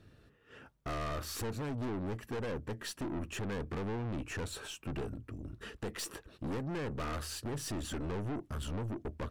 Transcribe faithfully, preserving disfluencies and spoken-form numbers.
a seřadil některé texty určené pro volný čas studentům. Text jedné básně si znovu a znovu opakoval